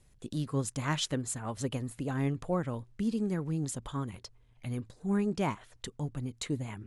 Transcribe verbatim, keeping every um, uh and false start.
The eagles dashed themselves against the iron portal, beating their wings upon it, and imploring death to open it to them.